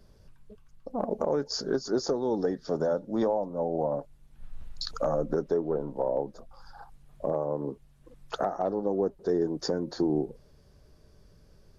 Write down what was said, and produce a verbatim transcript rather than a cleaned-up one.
Oh, well, it's it's it's a little late for that. We all know uh, uh, that they were involved. Um, I, I don't know what they intend to